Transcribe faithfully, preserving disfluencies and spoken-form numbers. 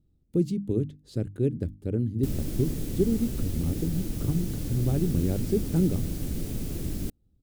پٔزی پٲٹھۍ سرکٲرۍ دفترن ہٕنٛدِ طرفہٕ ضروٗری خدماتن ہٕنٛدِ کم گژھن والہِ معیارٕ سۭتۍ تنگ آمٕتۍ۔